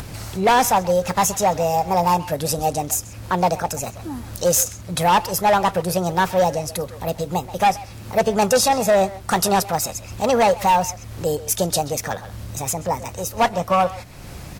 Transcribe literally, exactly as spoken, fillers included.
loss of the capacity of the melanin producing agents under the cortisol mm. is dropped. It's no longer producing enough reagents to repigment, because repigmentation is a continuous process. Anywhere it fails, the skin changes color. It's as simple as that. It's what they call